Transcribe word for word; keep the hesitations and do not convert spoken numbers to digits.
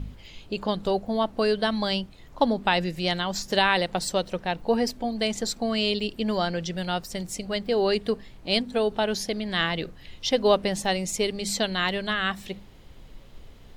E contou com o apoio da mãe. Como o pai vivia na Austrália, passou a trocar correspondências com ele e no ano de mil novecentos e cinquenta e oito entrou para o seminário. Chegou a pensar em ser missionário na África.